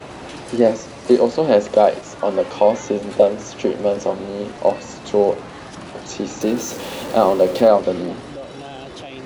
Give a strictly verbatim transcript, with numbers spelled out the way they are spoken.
Yes, it also has guides on the cause, symptoms, treatments of knee osteoarthritis, and on the care of the knee.